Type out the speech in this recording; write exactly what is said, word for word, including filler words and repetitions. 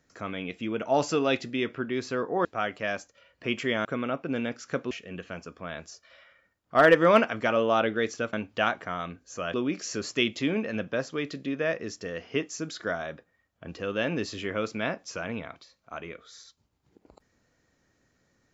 coming. If you would also like to be a producer or podcast, Patreon coming up in the next couple of in Defensive Plants. All right, everyone, I've got a lot of great stuff on .com slash weeks, so stay tuned, and the best way to do that is to hit subscribe. Until then, this is your host, Matt, signing out. Adios.